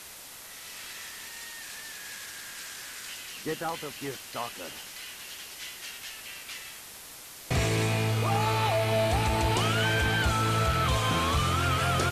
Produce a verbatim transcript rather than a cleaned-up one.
Get out of here, stalker.